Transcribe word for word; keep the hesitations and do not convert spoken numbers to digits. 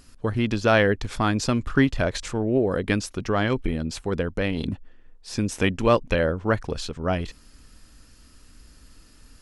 for he desired to find some pretext for war against the Dryopians for their bane, since they dwelt there reckless of right.